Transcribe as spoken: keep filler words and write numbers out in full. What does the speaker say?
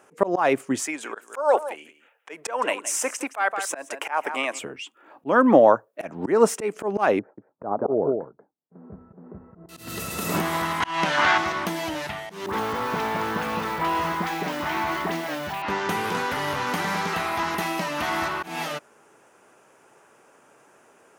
for Life receives a referral fee, they donate sixty-five percent to Catholic Answers. Learn more at real estate for life dot org.